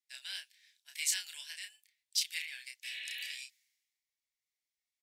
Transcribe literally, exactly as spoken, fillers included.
다만 대상으로 하는 집회를 열겠다는 계획.